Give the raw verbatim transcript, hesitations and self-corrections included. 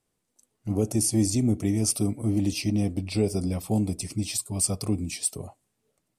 В этой связи мы приветствуем увеличение бюджета для Фонда технического сотрудничества.